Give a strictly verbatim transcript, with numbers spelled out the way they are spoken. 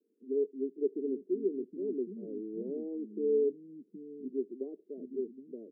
you'll, you'll, what you're going to see in the film is a long kid. You just watch that, just that